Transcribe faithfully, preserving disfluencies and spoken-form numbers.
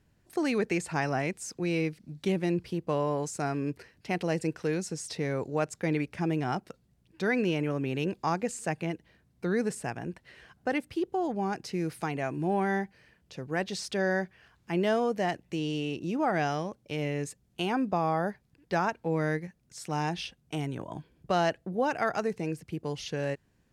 Hopefully with these highlights, we've given people some tantalizing clues as to what's going to be coming up during the annual meeting, August second through the seventh. But if people want to find out more, to register, I know that the U R L is ambar.org slash annual. But what are other things that people should